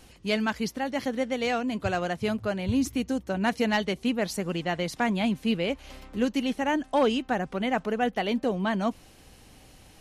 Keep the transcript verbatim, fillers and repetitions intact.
Y el Magistral de Ajedrez de León, en colaboración con el Instituto Nacional de Ciberseguridad de España, INCIBE, lo utilizarán hoy para poner a prueba el talento humano